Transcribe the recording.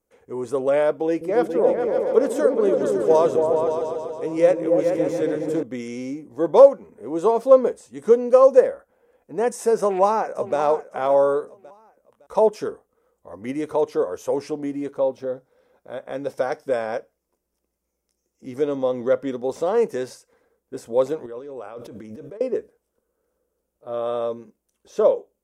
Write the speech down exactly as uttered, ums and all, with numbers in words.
It was a lab leak after all, but it certainly was plausible, and yet it was considered to be verboten. It was off limits. You couldn't go there. And that says a lot about our culture, our media culture, our social media culture, and the fact that even among reputable scientists, this wasn't really allowed to be debated. Um, so,